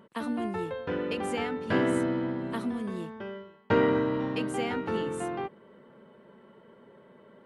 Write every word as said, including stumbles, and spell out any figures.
Harmonier. Exam piece. Harmonier. Exam piece.